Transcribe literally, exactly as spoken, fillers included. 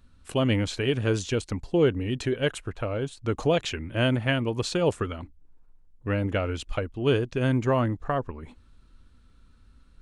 Fleming Estate has just employed me to expertise the collection and handle the sale for them." Rand got his pipe lit and drawing properly.